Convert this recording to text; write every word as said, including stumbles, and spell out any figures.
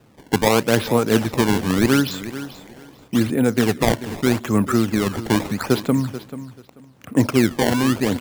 develop excellent educators and leaders, use innovative practices to improve the education system, include families and